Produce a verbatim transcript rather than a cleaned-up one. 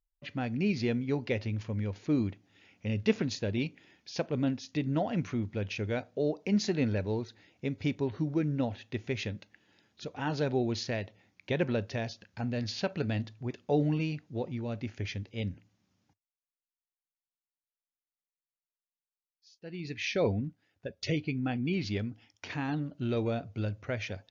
magnesium you're getting from your food. In a different study, supplements did not improve blood sugar or insulin levels in people who were not deficient. So as I've always said, get a blood test and then supplement with only what you are deficient in. Studies have shown that taking magnesium can lower blood pressure.